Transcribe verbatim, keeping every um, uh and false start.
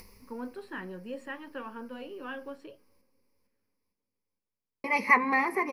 ¿Cuántos años? ¿diez años trabajando ahí o algo así? Mira, jamás había